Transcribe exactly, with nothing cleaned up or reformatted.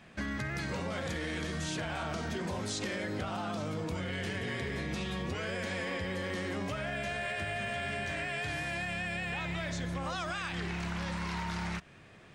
Go ahead and shout, you won't scare God away, way, away. God bless you, folks. All right.